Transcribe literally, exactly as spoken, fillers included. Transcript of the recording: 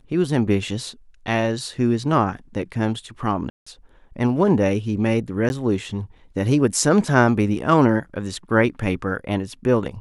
He was ambitious, as who is not, that comes to prominence, and one day he made the resolution that he would sometime be the owner of this great paper and its building.